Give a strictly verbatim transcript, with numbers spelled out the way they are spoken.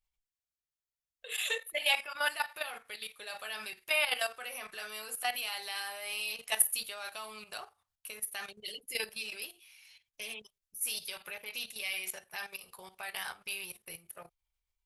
Sería como la peor película para mí, pero por ejemplo me gustaría la de Castillo Vagabundo, que es también del estudio Ghibli. Eh, sí, yo preferiría esa también como para vivir dentro.